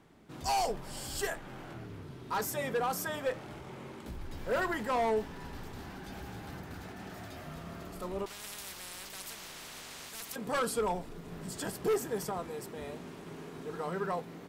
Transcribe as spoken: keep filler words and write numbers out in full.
Oh, shit! I save it, I'll save it. There we go. Just a little bit. Nothing personal. It's just business on this, man. Here we go, here we go.